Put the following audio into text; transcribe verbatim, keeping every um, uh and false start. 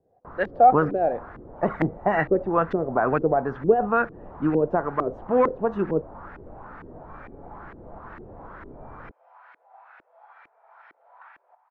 Let's talk What's, about it. What you want to talk about? You want to talk about this weather? You want to talk about sports? What you want?